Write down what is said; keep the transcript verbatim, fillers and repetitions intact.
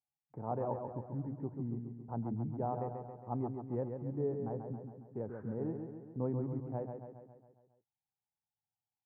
Gerade auch das Gefühl durch die Pandemiejahre haben jetzt sehr viele, meistens sehr schnell, neue Möglichkeiten